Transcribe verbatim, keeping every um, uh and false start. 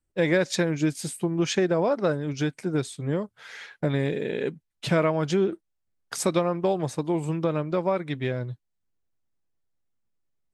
Ya gerçekten ücretsiz sunduğu şey de var da hani ücretli de sunuyor. Hani e, kar amacı kısa dönemde olmasa da uzun dönemde var gibi yani.